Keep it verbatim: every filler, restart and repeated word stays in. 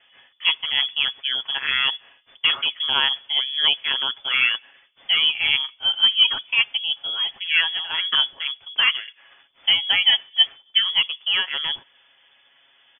coconut answer to ask. And because I have a class, they have, uh, you don't have to be like, we have to like, uh, better. They, they just, just don't have to care enough.